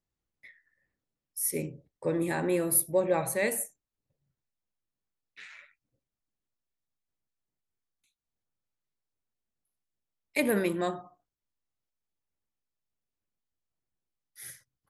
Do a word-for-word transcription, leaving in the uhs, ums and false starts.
Sí, con mis amigos. ¿Vos lo haces? Es lo mismo.